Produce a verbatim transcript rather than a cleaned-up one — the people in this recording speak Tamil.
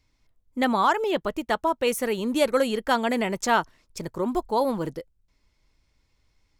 நம்ம ஆர்மிய பத்தி தப்பா பேசுற இந்தியர்களும் இருக்காங்கன்னு நெனச்சா எனக்கு ரொம்ப கோவம் வருது.